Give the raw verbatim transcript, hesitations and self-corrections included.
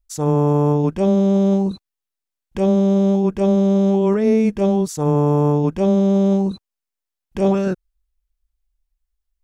so do, do, do, re, do, so do, do it.